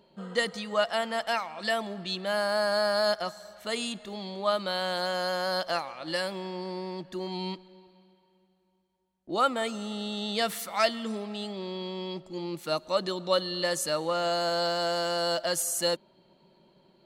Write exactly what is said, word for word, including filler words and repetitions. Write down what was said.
وأنا أعلم بما أخفيتم وما أعلنتم ومن يفعله منكم فقد ضل سواء السبيل